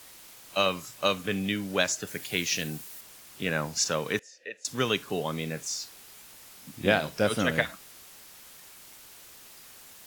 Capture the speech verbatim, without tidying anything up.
of of the new Westification, you know. So it's it's really cool. I mean, it's yeah, you know, definitely.